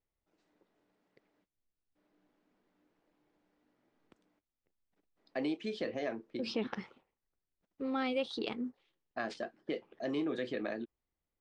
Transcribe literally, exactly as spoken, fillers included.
อันนี้พี่เขียนให้ยังพี่โอเคค่ะ ไม่ได้เขียน อาจจะเขียนอันนี้หนูจะเขียนไหม